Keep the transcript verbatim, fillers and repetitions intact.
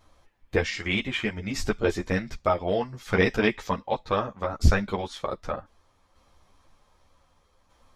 Der schwedische Ministerpräsident Baron Fredrik von Otter war sein Großvater.